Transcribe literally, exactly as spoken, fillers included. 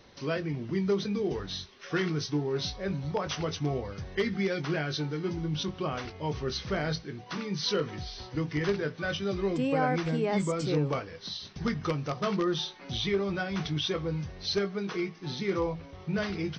sliding windows and doors, frameless doors, and much much more. A B L Glass and Aluminum Supply offers fast and clean service. Located at National Road, Palanginan, Iba, Zambales. With contact numbers zero nine two seven, seven eight zero, nine eight